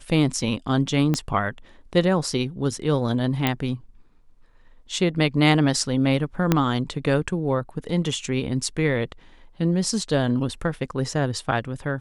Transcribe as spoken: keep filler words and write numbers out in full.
fancy on Jane's part that Elsie was ill and unhappy. She had magnanimously made up her mind to go to work with industry and spirit, and Missus Dunn was perfectly satisfied with her.